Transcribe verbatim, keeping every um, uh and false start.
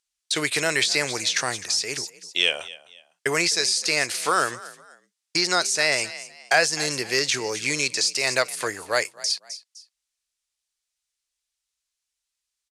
so we can understand what he's trying to say to us. Yeah. And when he says stand firm, he's not saying, as an individual, you need to stand up for your rights.